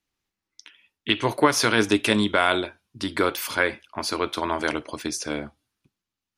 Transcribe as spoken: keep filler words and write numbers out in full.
Et pourquoi seraient-ce des cannibales? dit Godfrey en se retournant vers le professeur.